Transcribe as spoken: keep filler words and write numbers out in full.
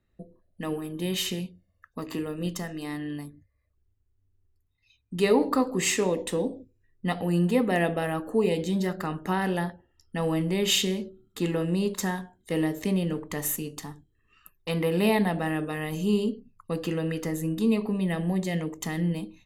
na uendeshe kwa kilomita mia nne. Geuka kushoto na uingie barabara kuu ya Jinja Kampala na uendeshe kilomita thelathini nukta sita. Endelea na barabara hii kwa kilomita zingine kumi na moja nukta nne